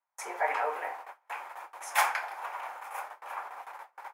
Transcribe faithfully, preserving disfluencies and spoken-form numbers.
See if I can open it.